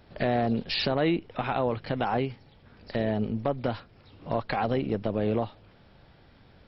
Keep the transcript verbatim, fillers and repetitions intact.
een shalay waxa awal ka dhacay een badda oo kacday iyo dabaylo